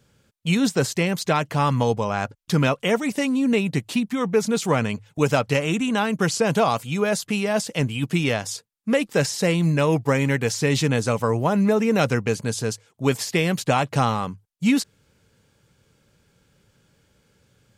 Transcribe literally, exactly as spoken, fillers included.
Use the Stamps dot com mobile app to mail everything you need to keep your business running with up to eighty-nine percent off U S P S and U P S. Make the same no-brainer decision as over one million other businesses with Stamps dot com. Use